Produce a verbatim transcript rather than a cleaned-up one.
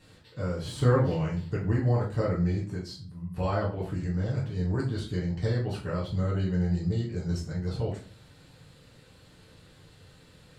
uh, sirloin, but we want to cut a meat that's viable for humanity, and we're just getting table scraps, not even any meat in this thing. This whole